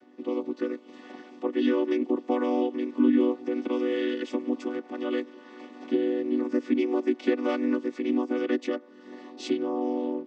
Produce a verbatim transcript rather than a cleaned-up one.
todos ustedes, porque yo me incorporo, me incluyo dentro de esos muchos españoles que ni nos definimos de izquierda ni nos definimos de derecha, sino